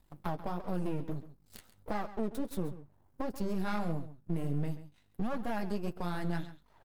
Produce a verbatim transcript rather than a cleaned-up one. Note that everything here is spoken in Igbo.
akwa ọlaedo kwa ụtụtụ. Otu ihe ahụ na-eme n'oge adịghịkwa anya